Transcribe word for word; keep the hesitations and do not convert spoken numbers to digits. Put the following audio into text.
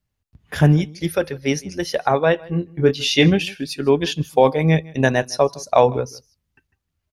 Granit lieferte wesentliche Arbeiten über die chemisch-physiologischen Vorgänge in der Netzhaut des Auges.